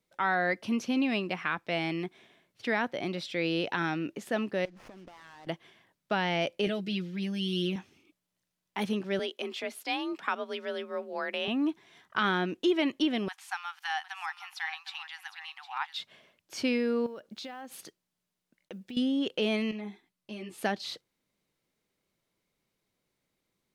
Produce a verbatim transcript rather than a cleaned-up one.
are continuing to happen throughout the industry, um, some good, some bad, but it'll be really, I think, really interesting, probably really rewarding, um, even even with some of the, the more concerning changes that we need to watch, to just be in in such